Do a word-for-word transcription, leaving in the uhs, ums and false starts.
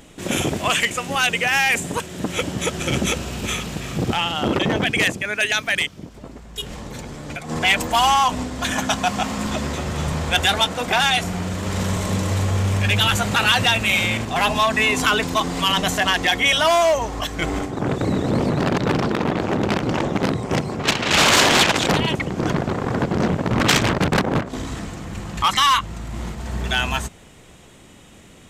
Oleng semua nih guys. Ah, udah nyampe nih guys, kita udah nyampe nih. Tempo. Ngejar waktu guys. Jadi kalah sebentar aja ini. Orang mau disalip kok malah ngesen aja, gilo. Masa udah mas